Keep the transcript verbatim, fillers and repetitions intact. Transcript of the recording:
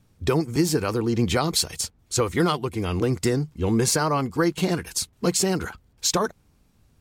don't visit other leading job sites. So if you're not looking on LinkedIn, you'll miss out on great candidates like Sandra. Start